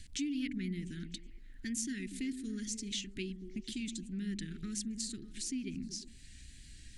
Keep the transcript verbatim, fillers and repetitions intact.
Juliet may know that, and so, fearful lest he should be accused of the murder, asked me to stop the proceedings.